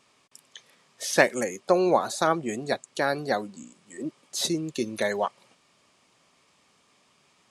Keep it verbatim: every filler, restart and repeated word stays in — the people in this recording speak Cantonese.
石籬東華三院日間幼兒園遷建計劃